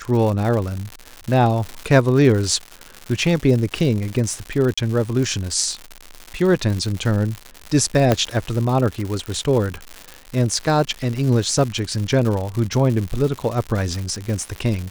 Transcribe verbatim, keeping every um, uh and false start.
rule in Ireland, now Cavaliers, who championed the king against the Puritan revolutionists. Puritans, in turn, dispatched after the monarchy was restored, and Scotch and English subjects in general who joined in political uprisings against the king.